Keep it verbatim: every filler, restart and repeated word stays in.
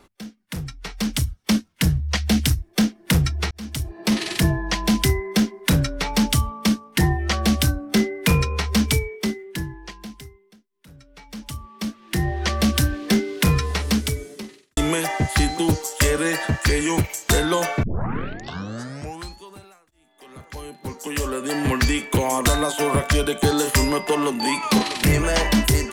Si tú quieres que yo te lo momento de la disco, la coge por cuello, le di un mordisco. Ahora la zorra quiere que le firme todos los discos. Dime si